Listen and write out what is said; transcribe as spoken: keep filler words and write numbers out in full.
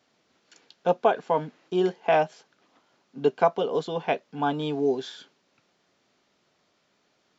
apart from ill health the couple also had money woes